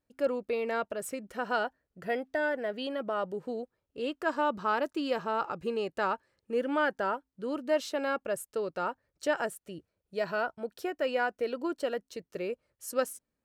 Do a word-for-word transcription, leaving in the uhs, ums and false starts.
नायकरूपेण प्रसिद्धः घण्टा नवीनबाबुः एकः भारतीयः अभिनेता, निर्माता, दूरदर्शन प्रस्तोता च अस्ति यः मुख्यतया तेलुगु चलच्चित्रे स्वस्य